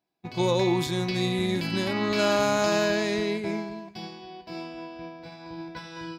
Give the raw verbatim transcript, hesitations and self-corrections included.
close in the evening light.